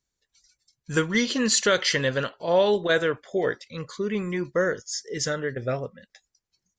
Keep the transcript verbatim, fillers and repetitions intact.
The reconstruction of an all-weather port, including new berths, is under development.